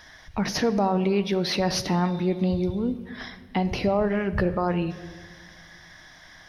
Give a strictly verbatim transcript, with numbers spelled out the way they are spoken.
Arthur Bowley, Josiah Stamp Bunyewell, and Theodore Gregory.